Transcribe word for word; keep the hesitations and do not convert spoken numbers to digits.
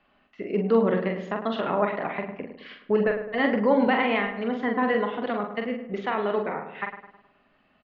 الظهر كانت الساعة اتناشر أو واحدة أو حاجة كده. والبنات جم بقى يعني مثلا بعد المحاضرة ما ابتدت بساعة إلا ربع حاجة.